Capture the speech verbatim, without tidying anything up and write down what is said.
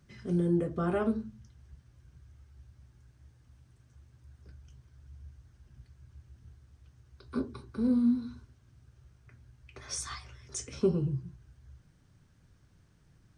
Ananda Param. Mm-mm. The silence.